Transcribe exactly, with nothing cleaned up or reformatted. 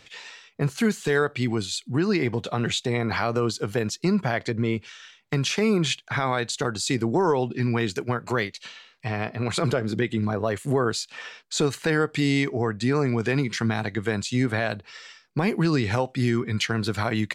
And through therapy was really able to understand how those events impacted me and changed how I'd started to see the world in ways that weren't great and were sometimes making my life worse. So therapy or dealing with any traumatic events you've had might really help you in terms of how you